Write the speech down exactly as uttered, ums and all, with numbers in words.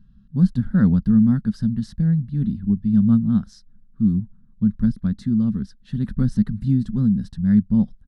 was to her what the remark of some despairing beauty who would be among us, who, when pressed by two lovers, should express a confused willingness to marry both.